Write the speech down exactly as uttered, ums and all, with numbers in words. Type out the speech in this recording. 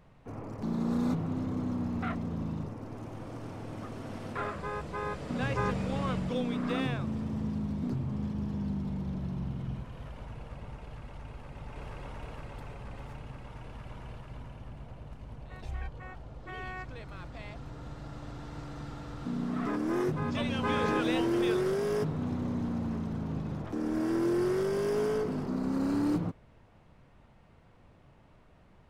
Nice and warm going down.